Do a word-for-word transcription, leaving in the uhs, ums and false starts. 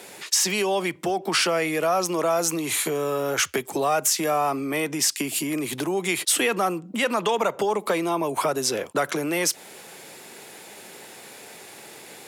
svi ovi pokušaji razno raznih e, špekulacija, medijskih i inih drugih su jedna, jedna dobra poruka i nama u ha de zeu. Dakle, ne